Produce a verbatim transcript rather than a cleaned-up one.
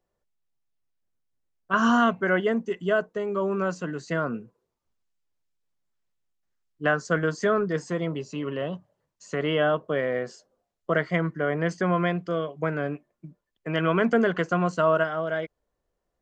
Ah, pero ya, ya tengo una solución. La solución de ser invisible sería, pues, por ejemplo, en este momento, bueno, en, en el momento en el que estamos ahora, ahora hay